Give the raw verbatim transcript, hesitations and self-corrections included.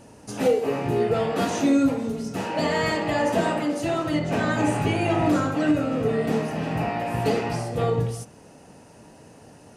Here on my shoes, bad guys talking to me, trying to steal my blues. Thick smokes.